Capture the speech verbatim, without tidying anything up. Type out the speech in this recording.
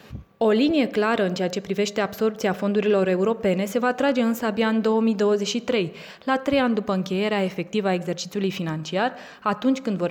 O linie clară în ceea ce privește absorbția fondurilor europene se va trage însă abia în două mii douăzeci și trei, la trei ani după încheierea efectivă a exercițiului financiar, atunci când vor